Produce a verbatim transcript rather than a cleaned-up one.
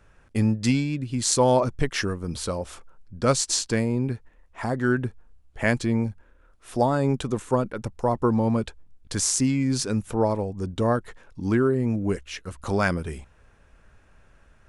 Indeed, he saw a picture of himself, dust-stained, haggard, panting, flying to the front at the proper moment to seize and throttle the dark, leering witch of calamity.